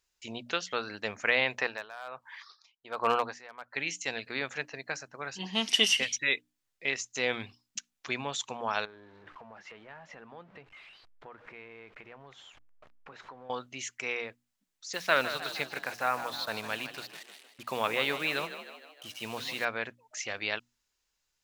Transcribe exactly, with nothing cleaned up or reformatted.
vecinitos, los del de enfrente, el de al lado. Iba con uno que se llama Cristian, el que vive enfrente de mi casa, ¿te acuerdas? Uh-huh, sí, sí. Este, este, fuimos como al, como hacia allá, hacia el monte, porque queríamos, pues como disque, pues ya saben, nosotros siempre cazábamos animalitos, y como había llovido, quisimos ir a ver si había